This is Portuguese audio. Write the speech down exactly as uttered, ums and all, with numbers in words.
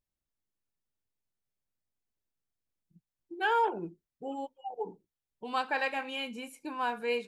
Não, o, uma colega minha disse que uma vez,